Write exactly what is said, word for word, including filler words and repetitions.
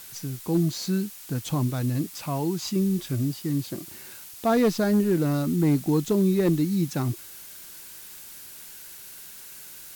子公司的创办人曹兴诚先生。八月三日呢，美国众议院的议长